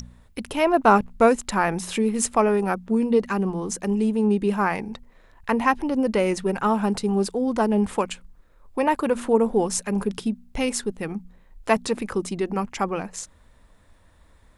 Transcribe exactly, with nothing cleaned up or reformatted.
It came about both times through his following up wounded animals and leaving me behind, and happened in the days when our hunting was all done on foot. When I could afford a horse and could keep pace with him, that difficulty did not trouble us.